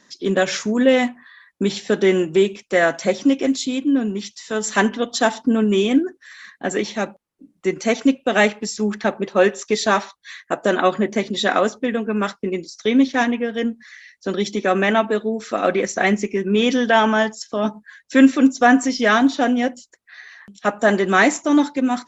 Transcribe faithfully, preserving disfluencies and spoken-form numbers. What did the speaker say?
in der Schule mich für den Weg der Technik entschieden und nicht fürs Handwirtschaften und Nähen. Also ich habe den Technikbereich besucht, habe mit Holz geschafft, habe dann auch eine technische Ausbildung gemacht, bin Industriemechanikerin, so ein richtiger Männerberuf, auch das einzige Mädel damals vor fünfundzwanzig Jahren schon jetzt. Habe dann den Meister noch gemacht